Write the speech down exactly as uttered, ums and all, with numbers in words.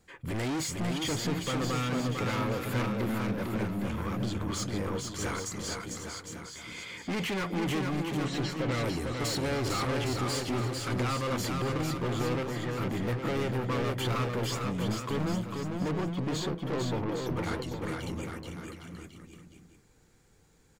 V nejistých časech panování krále Ferdinanda prvního Habsburského vzácnosti. Většina úředníků se starala jen o své záležitosti a dávala si dobrý pozor, aby neprojevovala přátelství nikomu, neboť by se to mohlo obrátit proti nim.